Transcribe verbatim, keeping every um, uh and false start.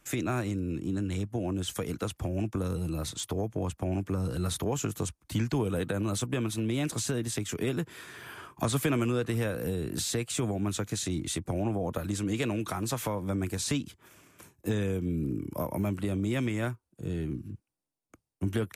finder en, en af naboernes forældres pornoblad, eller storebrors pornoblad, eller storesøsters dildo, eller et eller andet, og så bliver man sådan mere interesseret i det seksuelle. Og så finder man ud af det her øh, sex, jo, hvor man så kan se, se porno, hvor der ligesom ikke er nogen grænser for, hvad man kan se. Øhm, og, og man bliver mere og mere... Øh, man bliver